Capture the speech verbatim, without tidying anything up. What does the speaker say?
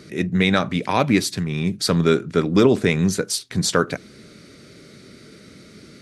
It may not be obvious to me, some of the, the little things that can start to